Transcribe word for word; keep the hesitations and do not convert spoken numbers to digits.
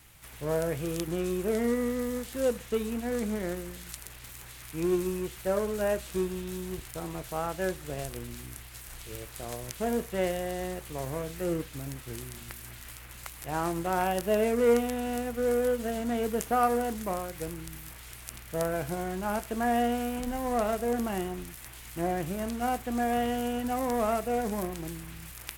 For he neither should see nor hear. He stole the keys from a father's dwelling. It's all to set Lord Bootman free. Down by the river they made a solid bargain, for her not to marry no other man, nor him not to marry no other woman.